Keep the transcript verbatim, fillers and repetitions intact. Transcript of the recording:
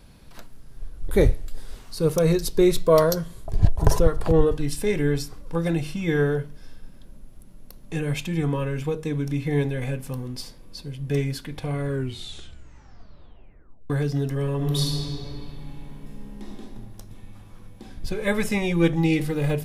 Okay, so if I hit spacebar and start pulling up these faders, we're going to hear in our studio monitors what they would be hearing in their headphones. So there's bass, guitars, overheads and the drums. So everything you would need for the headphones.